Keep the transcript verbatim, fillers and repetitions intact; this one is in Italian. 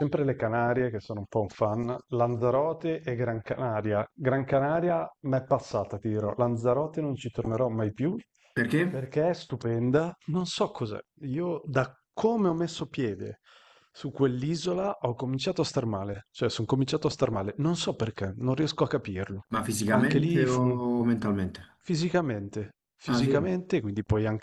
Sempre le Canarie, che sono un po' un fan, Lanzarote e Gran Canaria. Gran Canaria m'è passata, ti dirò. Lanzarote non ci tornerò mai più Perché? perché è stupenda. Non so cos'è. Io, da come ho messo piede su quell'isola, ho cominciato a star male. Cioè, sono cominciato a star male. Non so perché, non riesco a capirlo. Ma Anche fisicamente lì fu o mentalmente? fisicamente. Ah, sì? Fisicamente, quindi poi anche